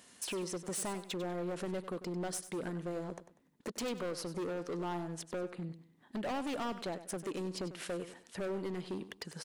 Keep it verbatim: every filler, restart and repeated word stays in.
mysteries of the sanctuary of iniquity must be unveiled, the tables of the old alliance broken, and all the objects of the ancient faith thrown in a heap to the